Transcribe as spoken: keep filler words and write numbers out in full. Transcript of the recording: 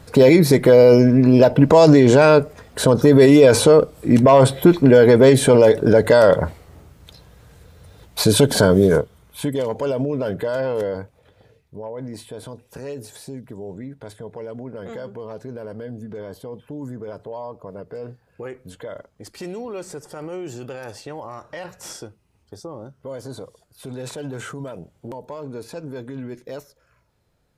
Ce qui arrive, c'est que la plupart des gens qui sont éveillés à ça, ils basent tout le réveil sur le, le cœur. C'est ça qui s'en vient, là. Ceux qui n'auront pas l'amour dans le cœur, euh, ils vont avoir des situations très difficiles qu'ils vont vivre parce qu'ils n'ont pas l'amour dans le mm-hmm. cœur pour rentrer dans la même vibration, taux vibratoire qu'on appelle oui. du cœur. Expliquez-nous là, cette fameuse vibration en hertz. C'est ça, hein? Oui, c'est ça. Sur l'échelle de Schumann. On passe de sept virgule huit hertz